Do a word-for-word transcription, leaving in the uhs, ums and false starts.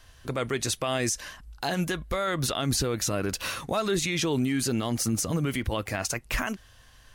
about Bridge of Spies and The Burbs. I'm so excited. While there's usual news and nonsense on the movie podcast, I can't